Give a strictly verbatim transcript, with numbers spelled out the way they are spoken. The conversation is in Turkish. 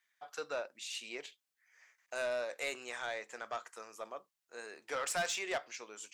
yaptığı da bir şiir. Ee, en nihayetine baktığın zaman. Ee, görsel şiir yapmış oluyorsun